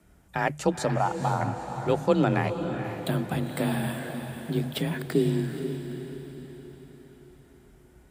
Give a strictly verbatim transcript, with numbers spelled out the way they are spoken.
អាចឈប់សម្រាកបានលោកហ៊ុនម៉ាណែតតាមផែនការយើងចាស់គឺ